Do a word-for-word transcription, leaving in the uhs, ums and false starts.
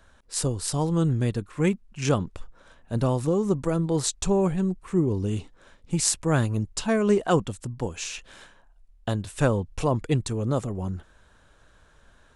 So Solomon made a great jump, and although the brambles tore him cruelly, he sprang entirely out of the bush, and fell plump into another one.